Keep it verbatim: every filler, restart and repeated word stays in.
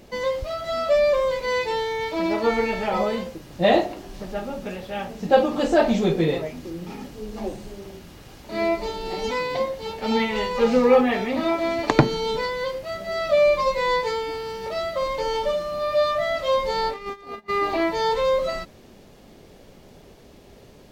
C'est à peu près ça, oui. Hein? C'est à peu près ça. C'est à peu près ça qui jouait Pélé. Mais toujours le même, hein?